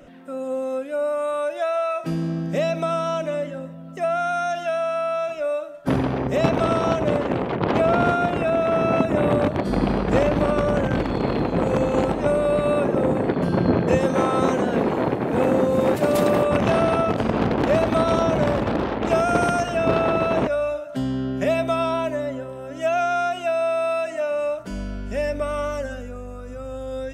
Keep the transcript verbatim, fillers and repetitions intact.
Yo, yo, yo, hey, man, yo, yo, yo, yo, hey, man, yo, yo, yo, hey, man, yo, yo, yo, hey, man, yo, yo, yo, hey, man, yo, yo, yo, hey, man, yo, yo, yo, yo, hey, man.